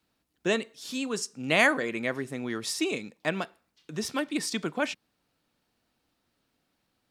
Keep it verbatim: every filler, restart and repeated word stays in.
But then he was narrating everything we were seeing. And my, this might be a stupid question.